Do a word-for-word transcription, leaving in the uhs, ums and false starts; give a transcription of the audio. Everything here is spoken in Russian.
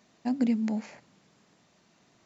для грибов